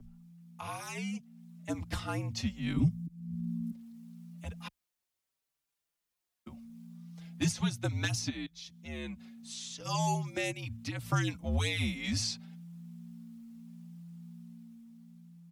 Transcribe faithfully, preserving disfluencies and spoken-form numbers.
I am kind to you, and I This was the message in so many different ways.